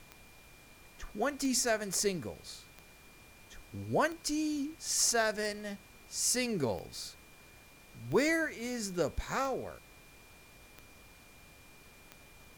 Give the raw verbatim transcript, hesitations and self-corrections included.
twenty-seven singles. twenty-seven singles. Where is the power?